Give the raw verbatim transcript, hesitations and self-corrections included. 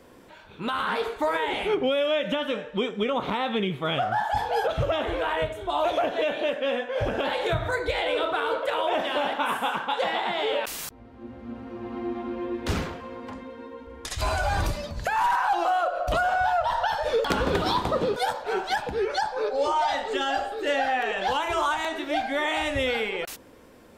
My friend! Wait, wait, Justin, we, we don't have any friends. You gotta expose me! And you're forgetting about donuts! Yeah! What, Justin? Why do I have to be Granny?